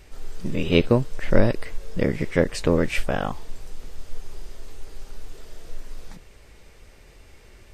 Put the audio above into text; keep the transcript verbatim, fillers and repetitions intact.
Vehicle, truck, there's your truck storage file.